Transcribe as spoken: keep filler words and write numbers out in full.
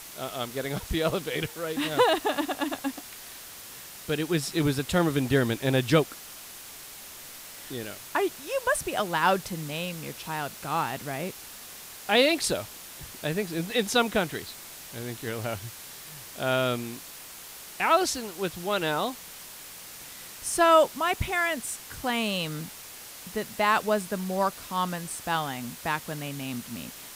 Uh, I'm getting off the elevator right now. But it was it was a term of endearment and a joke. You know. I you must be allowed to name your child God, right? I think so. I think so. In, in some countries, I think you're allowed. Um, Allison with one L. So my parents claim that that was the more common spelling back when they named me.